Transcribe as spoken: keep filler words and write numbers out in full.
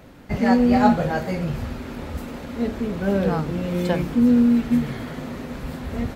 आप बनाते नहीं। चल